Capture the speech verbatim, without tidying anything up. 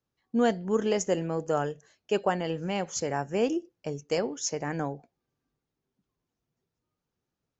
No et burles del meu dol, que quan el meu serà vell, el teu serà nou.